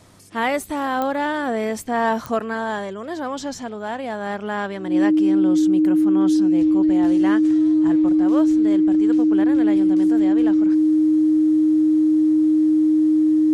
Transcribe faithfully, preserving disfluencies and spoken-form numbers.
A esta hora de esta jornada de lunes vamos a saludar y a dar la bienvenida aquí en los micrófonos de COPE Ávila al portavoz del Partido Popular en el Ayuntamiento de Ávila, Jorge